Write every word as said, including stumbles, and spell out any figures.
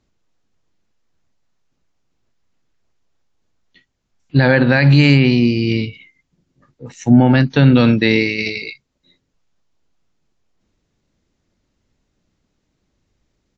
La verdad que fue un momento en donde